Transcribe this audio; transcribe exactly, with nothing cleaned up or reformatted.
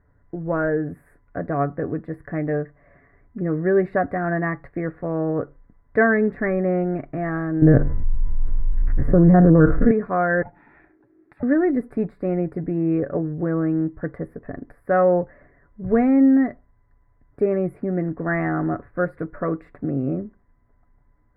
was a dog that would just kind of, you know, really shut down and act fearful during training, and so we had to work pretty hard to really just teach Danny to be a willing participant. So when Danny's human Graham first approached me,